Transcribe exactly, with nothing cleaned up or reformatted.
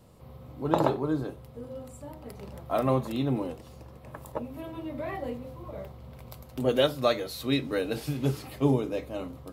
What is it? What is it? The little stuff I take off. I don't know what to eat them with. You put them on your bread like before. But that's like a sweet bread. This is cool with that kind of bread.